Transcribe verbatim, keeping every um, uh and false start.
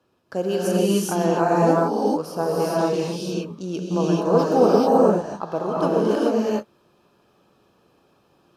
Карельский аэропорт, и молодежь города оборудованы